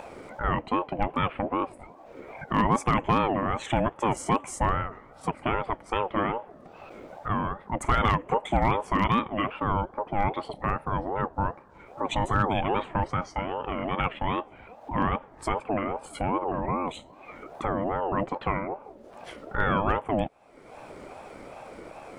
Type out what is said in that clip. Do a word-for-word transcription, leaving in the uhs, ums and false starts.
uh, time to get that focused. Uh, this guy can uh, stream up to six, uh, six players at the same time. Uh, it's got a Pokemon on it, and actually Pokemon just as powerful as Notebook, which is early image processing, and it actually, uh, sends commands to the users to know when to turn. Uh, rapidly.